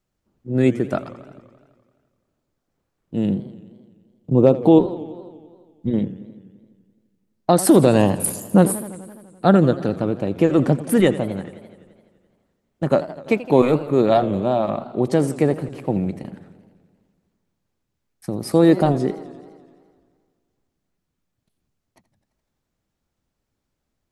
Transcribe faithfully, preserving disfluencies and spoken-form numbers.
抜いてた。うん。もう学校、うん。あ、そうだね。なんか、あるんだったら食べたいけど、がっつりは食べない。なんか、結構よくあるのが、お茶漬けで書き込むみたいな。そう、そういう感じ。